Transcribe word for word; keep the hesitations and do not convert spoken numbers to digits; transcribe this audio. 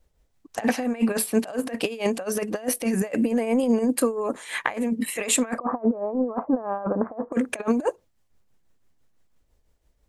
انا فاهماك، بس انت قصدك ايه؟ انت قصدك ده استهزاء بينا يعني، ان انتوا عادي ما بتفرقش معاكم حاجه يعني واحنا بنخاف والكلام ده؟